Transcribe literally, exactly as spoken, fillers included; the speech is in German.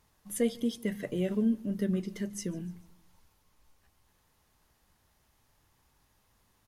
Hauptsächlich der Verehrung und der Meditation.